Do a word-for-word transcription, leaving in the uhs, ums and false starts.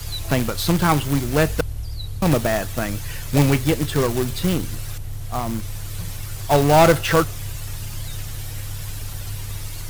thing, but sometimes we let them become a bad thing when we get into a routine. Um, a lot of church